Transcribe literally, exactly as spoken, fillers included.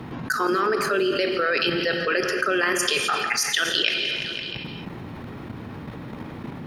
economically liberal in the political landscape of Estonia.